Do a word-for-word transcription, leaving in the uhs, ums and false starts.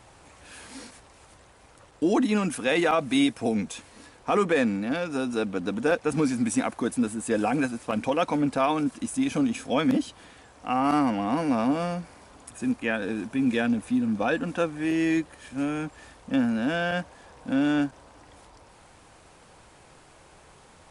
Odin und Freya B. Hallo Ben, ja, das muss ich jetzt ein bisschen abkürzen, das ist sehr lang, das ist zwar ein toller Kommentar und ich sehe schon, ich freue mich. Aber sind ger bin gerne viel im Wald unterwegs. Äh, äh, äh.